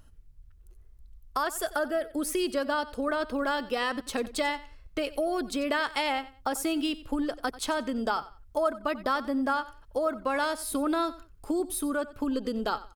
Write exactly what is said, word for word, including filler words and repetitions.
अस अगर उसी जगह थोह्ड़ा थोह्ड़ा गैब छड्ढचै ते ओह् जेह्ड़ा ऐ असेंगी फुल्ल अच्छा दिंदा होर बड्डा दिंदा होर बड़ा सोह्‌ना खूबसूरत फुल्ल दिंदा